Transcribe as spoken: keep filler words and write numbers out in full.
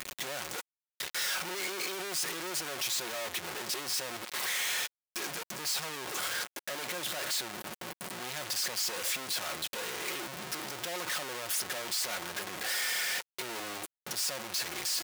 Yeah. I mean, it, it is it is an interesting argument. It is um, this whole, and it goes back to, we have discussed it a few times, but it, the, the dollar coming off the gold standard in, in the seventies